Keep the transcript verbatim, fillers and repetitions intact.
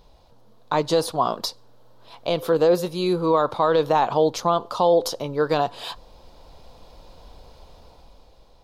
I just won't. And for those of you who are part of that whole Trump cult and you're going to,